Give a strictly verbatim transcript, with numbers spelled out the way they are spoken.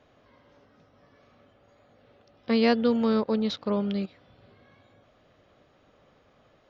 А я думаю, он нескромный.